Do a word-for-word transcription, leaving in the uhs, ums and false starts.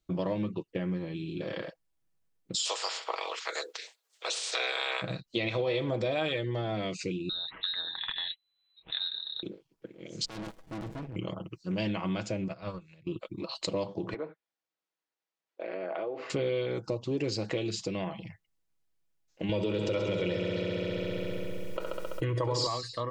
البرامج وبتعمل ال- الصفح بقى والحاجات دي. بس آه، يعني هو يا اما ده يا اما في ال- الامان عامه بقى وال- الاختراق وكده، آه، او في تطوير الذكاء الاصطناعي يعني. هم دول الثلاث مجالات. انت برضه بس عاوز تعرف